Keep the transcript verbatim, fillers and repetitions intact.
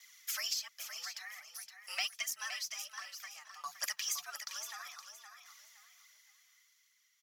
Free shipping and returns. Make this Mother's Day unforgettable with a piece from the Peace Nile.